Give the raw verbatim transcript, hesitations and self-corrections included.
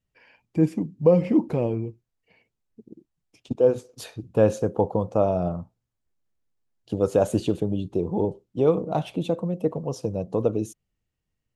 ter se machucado. Que deve, deve ser por conta que você assistiu filme de terror. E eu acho que já comentei com você, né? Toda vez